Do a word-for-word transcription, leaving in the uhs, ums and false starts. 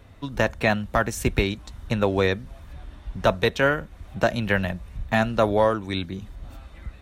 that can participate in the web, the better the internet and the world will be.